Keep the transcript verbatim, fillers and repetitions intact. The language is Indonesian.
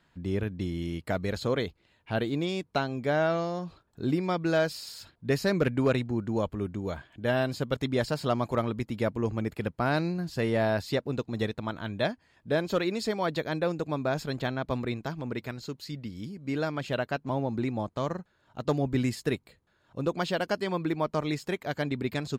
Hadir di K B R Sore. Hari ini tanggal lima belas Desember dua ribu dua puluh dua. Dan seperti biasa selama kurang lebih tiga puluh menit ke depan saya siap untuk menjadi teman Anda. Dan sore ini saya mau ajak Anda untuk membahas rencana pemerintah memberikan subsidi bila masyarakat mau membeli motor atau mobil listrik. Untuk masyarakat yang membeli motor listrik akan diberikan subsidi